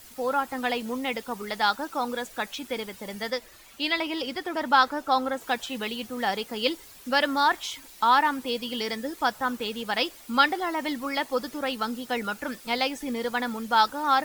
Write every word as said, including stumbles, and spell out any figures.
போராட்டங்களை முன்னெடுக்க உள்ளதாக காங்கிரஸ் கட்சி தெரிவித்திருந்தது. இந்நிலையில் இது தொடர்பாக காங்கிரஸ் கட்சி வெளியிட்டுள்ள அறிக்கையில், வரும் மார்ச் ஆறாம் தேதியில் இருந்து பத்தாம் தேதி வரை மண்டல அளவில் உள்ள பொதுத்துறை வங்கிகள் மற்றும் எல் ஐ சி நிறுவனம் முன்பாக